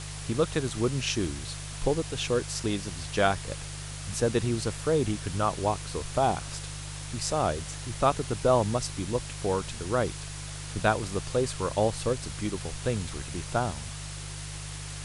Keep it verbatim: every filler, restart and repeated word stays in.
He looked at his wooden shoes, pulled at the short sleeves of his jacket, and said that he was afraid he could not walk so fast. Besides, he thought that the bell must be looked for to the right, for that was the place where all sorts of beautiful things were to be found.